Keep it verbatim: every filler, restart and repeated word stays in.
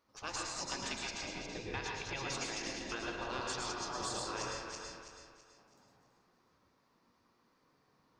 Classical antiquity, as illustrated by the Palazzo Rossellini.